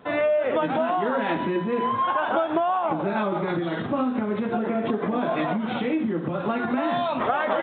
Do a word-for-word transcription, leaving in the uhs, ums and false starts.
That's my mom. Your ass, is it? That's my mom. Because then I was going to be like, fuck, I was just looking at your butt. And you shave your butt like Matt.